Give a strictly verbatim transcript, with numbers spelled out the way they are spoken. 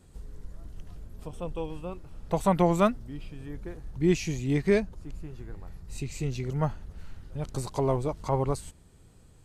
to'qson to'qqizdan to'qson to'qqizdan besh yuz ikki besh yuz ikki sakson yigirma sakson yigirma. Qiziqqanlar bo'lsa xabarlashib